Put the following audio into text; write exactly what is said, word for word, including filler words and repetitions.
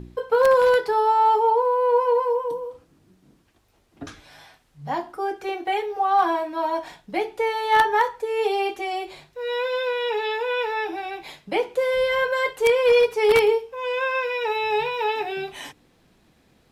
Bakotimpe mwana bete ya matiti, mm, bete ya matiti.